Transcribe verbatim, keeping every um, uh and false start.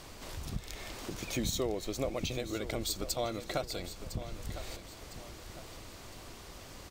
with the two saws. There's not much in it when it comes to the time of cutting.